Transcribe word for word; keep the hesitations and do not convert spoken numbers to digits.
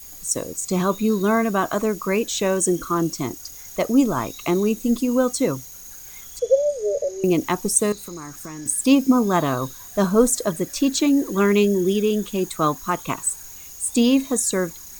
episodes to help you learn about other great shows and content that we like, and we think you will too. Today we're airing an episode from our friend Steve Miletto, the host of the Teaching, Learning, Leading K twelve podcast. Steve has served